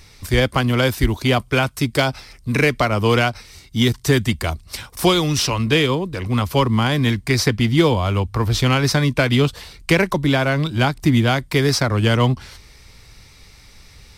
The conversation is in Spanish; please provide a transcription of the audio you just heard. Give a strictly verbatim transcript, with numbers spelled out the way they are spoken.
Sociedad Española de Cirugía Plástica, Reparadora y Estética. Fue un sondeo, de alguna forma, en el que se pidió a los profesionales sanitarios que recopilaran la actividad que desarrollaron